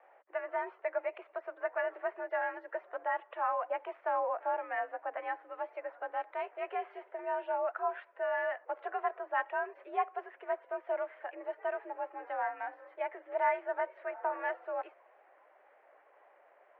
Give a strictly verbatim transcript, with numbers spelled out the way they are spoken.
Dowiedziałam się tego, w jaki sposób zakładać własną działalność gospodarczą, jakie są formy zakładania osobowości gospodarczej, jakie się z tym wiążą koszty, od czego warto zacząć i jak pozyskiwać sponsorów, inwestorów na własną działalność, jak zrealizować swój pomysł.